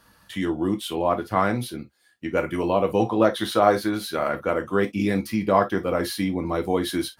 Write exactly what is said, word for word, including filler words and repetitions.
to your roots a lot of times, and you've got to do a lot of vocal exercises. Uh, I've got a great E N T doctor that I see when my voice is